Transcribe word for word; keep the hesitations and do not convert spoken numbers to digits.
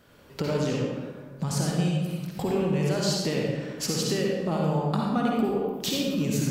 ラジオ、まさにこれを目指して、そしてあのあんまりこう金にする